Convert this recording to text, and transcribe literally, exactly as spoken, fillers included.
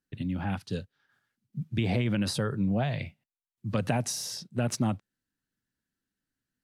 and you have to behave in a certain way. But that's that's not